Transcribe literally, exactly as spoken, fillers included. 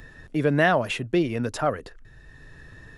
Even now I should be in the turret.